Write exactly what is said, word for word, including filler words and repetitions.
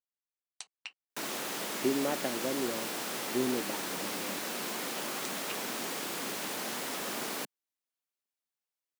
Piny mar Tanzania geno bando mang'eny.